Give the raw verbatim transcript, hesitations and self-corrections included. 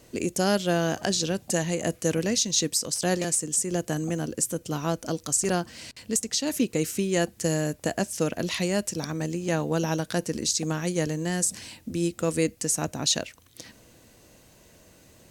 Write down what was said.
الإطار أجرت هيئة ريليشنشيبس أستراليا سلسلة من الاستطلاعات القصيرة لاستكشاف كيفية تأثر الحياة العملية والعلاقات الاجتماعية للناس بكوفيد تسعة عشر.